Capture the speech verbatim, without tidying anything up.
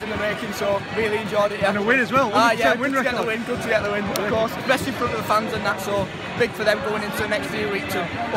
in the making, so really enjoyed it. Yeah. And a win as well. Ah, uh, yeah, good to get the win, good to get the win, of course, especially in front of the fans and that, so big for them going into the next few weeks.